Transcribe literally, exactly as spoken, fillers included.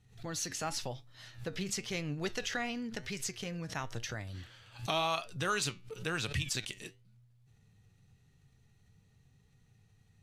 more successful? The Pizza King with the train, the Pizza King without the train? Uh, there is a there is a Pizza King.